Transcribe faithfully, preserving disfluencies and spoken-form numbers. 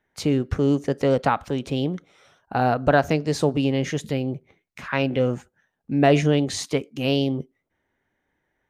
to prove that they're a top three team. Uh, but I think this will be an interesting kind of measuring stick game